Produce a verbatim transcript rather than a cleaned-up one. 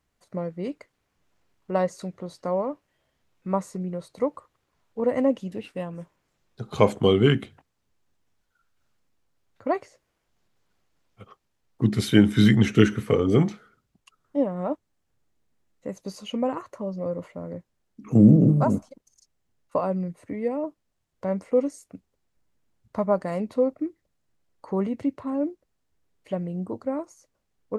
mal Weg, Leistung plus Dauer, Masse minus Druck oder Energie durch Wärme. Ja, Kraft mal Weg. Korrekt? Gut, dass wir in Physik nicht durchgefallen sind. Ja. Jetzt bist du schon bei der achttausend-Euro-Frage. Was Uh, gibt's vor allem im Frühjahr beim Floristen? Papageientulpen, Kolibripalmen, Flamingogras oder